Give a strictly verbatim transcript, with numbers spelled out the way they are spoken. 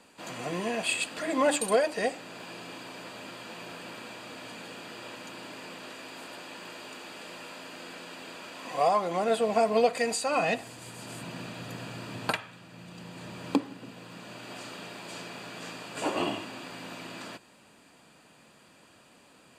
And yeah, she's pretty much ready. Well, we might as well have a look inside.